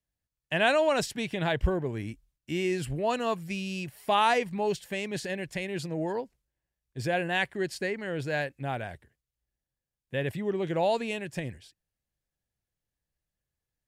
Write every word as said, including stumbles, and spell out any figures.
and I don't want to speak in hyperbole, is one of the five most famous entertainers in the world. Is that an accurate statement or is that not accurate? That if you were to look at all the entertainers,